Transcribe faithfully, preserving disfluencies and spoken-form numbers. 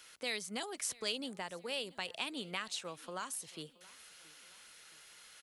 There is no explaining that away by any natural philosophy.